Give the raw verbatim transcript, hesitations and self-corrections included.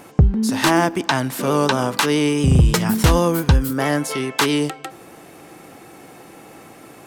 So happy and full of glee, I thought we were meant to be.